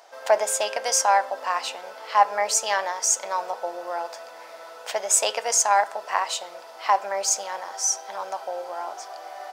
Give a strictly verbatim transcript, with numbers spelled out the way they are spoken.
For the sake of his sorrowful passion, have mercy on us and on the whole world. For the sake of his sorrowful passion, have mercy on us and on the whole world.